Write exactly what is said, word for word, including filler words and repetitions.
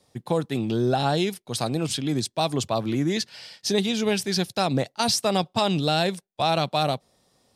Recording Live, Κωνσταντίνος Ψηλίδης, Παύλος Παυλίδης. Συνεχίζουμε στις εφτά με Astana Pan Live, πάρα πάρα